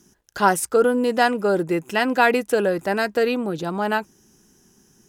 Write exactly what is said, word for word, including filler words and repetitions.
खास करून निदान गर्देंतल्यान गाडी चलयतना तरी म्हज्या मनाक